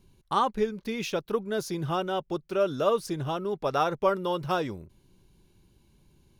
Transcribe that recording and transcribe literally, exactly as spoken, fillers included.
આ ફિલ્મથી શત્રુઘ્ન સિન્હાના પુત્ર લવ સિન્હાનું પદાર્પણ નોંધાયું.